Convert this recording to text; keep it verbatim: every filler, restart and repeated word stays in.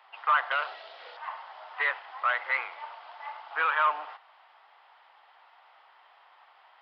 Striker, death by hanging. Wilhelm